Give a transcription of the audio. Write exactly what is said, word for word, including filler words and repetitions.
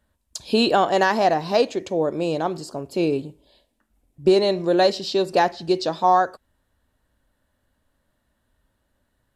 He uh, and I had a hatred toward men. I'm just going to tell you. Being in relationships got you get your heart